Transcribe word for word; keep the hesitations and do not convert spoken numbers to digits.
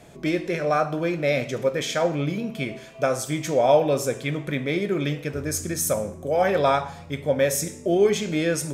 Peter lá do Ei Nerd. Eu vou deixar o link das videoaulas aqui no primeiro link da descrição. Corre lá e comece hoje mesmo